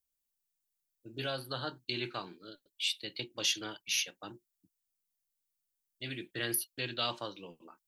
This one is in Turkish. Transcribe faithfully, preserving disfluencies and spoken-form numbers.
Biraz daha delikanlı, işte tek başına iş yapan, ne bileyim prensipleri daha fazla olan.